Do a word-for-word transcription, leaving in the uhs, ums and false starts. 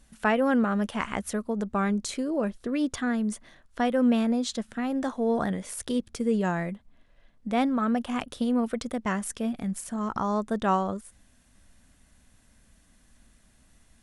Fido and Mama Cat had circled the barn two or three times. Fido managed to find the hole and escape to the yard. Then Mama Cat came over to the basket and saw all the dolls.